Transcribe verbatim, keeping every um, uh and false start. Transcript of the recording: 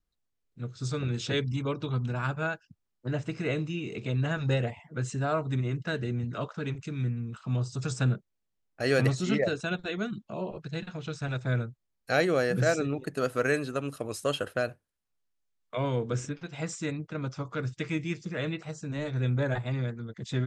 خصوصا ان الشايب دي برضو كنا بنلعبها. انا افتكر الايام دي كانها امبارح، بس تعرف دي من امتى؟ ده من اكتر يمكن من خمستاشر سنه. ايوه دي خمستاشر حقيقة. سنه تقريبا، اه بتهيألي خمستاشر سنه فعلا. ايوه هي بس فعلا ممكن تبقى في الرينج ده من خمستاشر فعلا. اه بس انت تحس ان انت لما تفكر تفتكر دي تفتكر الايام دي، تحس ان هي كانت امبارح يعني، ما كانتش